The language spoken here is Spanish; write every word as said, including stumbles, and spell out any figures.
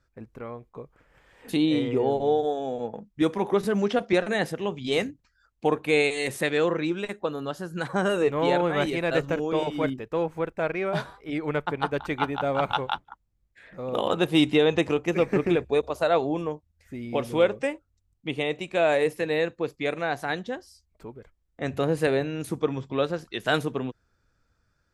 el tronco. Sí, Eh, yo, yo procuro hacer mucha pierna y hacerlo bien, porque se ve horrible cuando no haces nada de no, pierna y imagínate estás estar todo muy... fuerte, todo fuerte arriba y unas piernitas chiquititas abajo. No, No, definitivamente creo que es lo peor que le puede pasar a uno. sí, Por no, suerte, mi genética es tener pues piernas anchas, súper. entonces se ven súper musculosas, están súper